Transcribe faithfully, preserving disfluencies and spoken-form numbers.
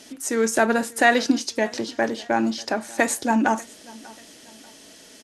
Mauritius, aber das zähle ich nicht wirklich, weil ich war nicht auf Festland.